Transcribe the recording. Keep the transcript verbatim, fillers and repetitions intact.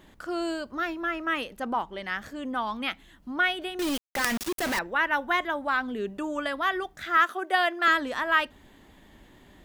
คือไม่ไม่ไม่จะบอกเลยนะคือน้องเนี่ยไม่ได้มีการที่จะแบบว่าระแวดระวังหรือดูเลยว่าลูกค้าเขาเดินมาหรืออะไร